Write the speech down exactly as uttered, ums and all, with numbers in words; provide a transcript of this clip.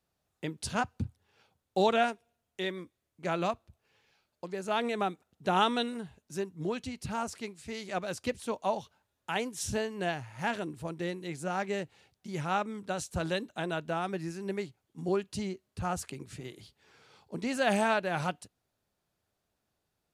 im Trab oder im Galopp. Und wir sagen immer, Damen sind multitaskingfähig, aber es gibt so auch einzelne Herren, von denen ich sage, die haben das Talent einer Dame, die sind nämlich multitaskingfähig. Und dieser Herr, der hat